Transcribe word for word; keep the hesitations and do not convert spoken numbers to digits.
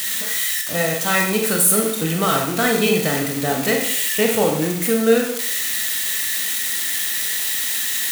Tyre Nicholas'ın ölümü ardından yeniden gündemde. Reform mümkün mü?